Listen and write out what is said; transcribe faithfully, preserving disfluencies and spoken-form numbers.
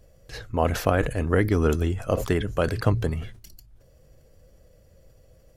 modified and regularly updated by the company.